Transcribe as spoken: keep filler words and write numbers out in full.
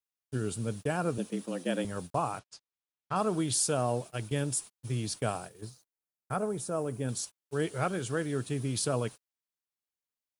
and the data that people are getting are bots. How do we sell against these guys? How do we sell against, how does radio or T V sell